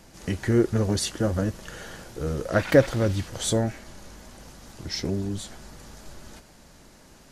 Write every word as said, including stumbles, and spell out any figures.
et que le recycleur va être euh, à quatre-vingt-dix pour cent de choses.